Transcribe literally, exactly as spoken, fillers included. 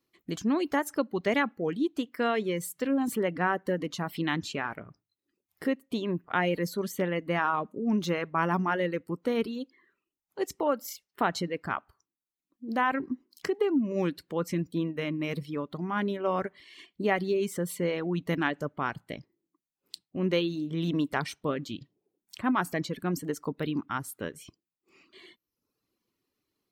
Deci nu uitați că puterea politică e strâns legată de cea financiară. Cât timp ai resursele de a unge balamalele puterii, îți poți face de cap. Dar cât de mult poți întinde nervii otomanilor, iar ei să se uite în altă parte? Unde-i limita șpăgii? Cam asta încercăm să descoperim astăzi.